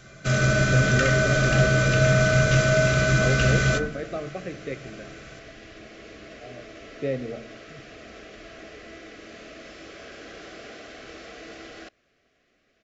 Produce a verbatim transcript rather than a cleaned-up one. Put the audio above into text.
هيطلع من البحر يتاكل ده تاني بقى.